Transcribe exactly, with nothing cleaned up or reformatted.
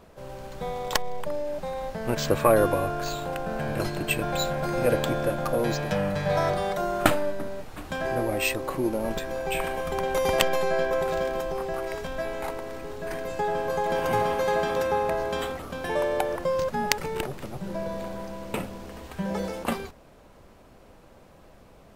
That's the firebox. Dump the chips. You gotta keep that closed down. Otherwise she'll cool down too much.